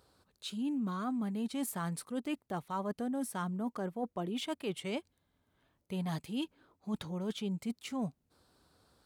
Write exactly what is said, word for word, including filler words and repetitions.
ચીનમાં મને જે સાંસ્કૃતિક તફાવતોનો સામનો કરવો પડી શકે છે, તેનાથી હું થોડો ચિંતિત છું.